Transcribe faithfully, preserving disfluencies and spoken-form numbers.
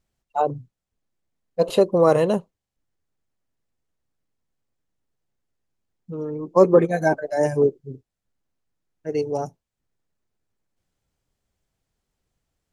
हाँ, अक्षय कुमार है ना। हम्म, बहुत बढ़िया गाना गाया है वो। अरे वाह।